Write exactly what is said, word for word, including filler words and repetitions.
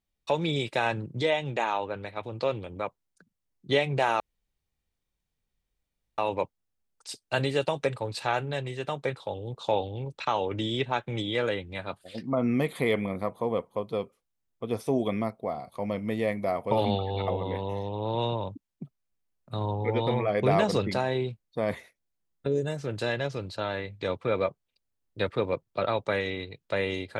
เขามีการแย่งดาวกันไหมครับคุณต้นเหมือนแบบแย่งดาวแบบอันนี้จะต้องเป็นของฉันอันนี้จะต้องเป็นของของเผ่านี้พรรคนี้อะไรอย่างเงี้ยครับมันไม่เคลมกันครับเขาแบบเขาจะเขาจะสู้กันมากกว่าเขาไม่ไม่แย่งดาวเขาอ๋อจะทำลายดาวกันเลยอ๋อเขาจะทำลายอุ้ดาวกันทิ้งยน่าสนใจ ใช่เออน่าสนใจน่าสนใจเดี๋ยวเผื่อแบบเดี๋ยวเผื่อแบบเอาไปไป